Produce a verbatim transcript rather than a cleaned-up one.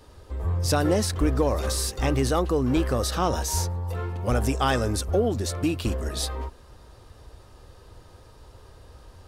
Zanes Grigoras and his uncle Nikos Halas, one of the island's oldest beekeepers,